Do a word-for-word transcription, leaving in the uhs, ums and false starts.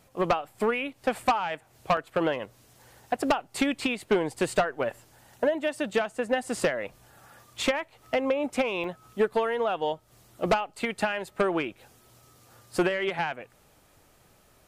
of about three to five parts per million. That's about two teaspoons to start with, and then just adjust as necessary. Check and maintain your chlorine level about two times per week. So there you have it.